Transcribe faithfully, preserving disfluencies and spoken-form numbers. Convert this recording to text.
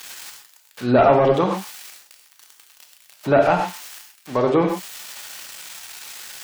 لا برضو. لا برضو.